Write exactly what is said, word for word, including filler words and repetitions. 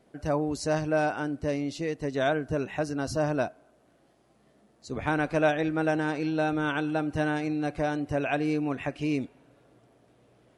جعلته سهلا أنت إن شئت جعلت الحزن سهلا. سبحانك لا علم لنا إلا ما علمتنا إنك أنت العليم الحكيم.